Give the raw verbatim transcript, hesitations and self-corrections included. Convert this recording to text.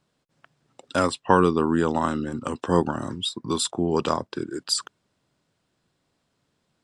As part of the realignment of programs, the school adopted its